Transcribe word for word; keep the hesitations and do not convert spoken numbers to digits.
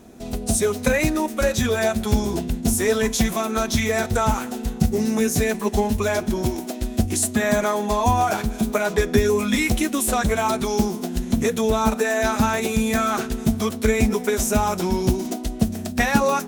Seu treino predileto, seletiva na dieta, um exemplo completo. Espera uma hora pra beber o líquido sagrado. Eduarda é a rainha do treino pesado. Ela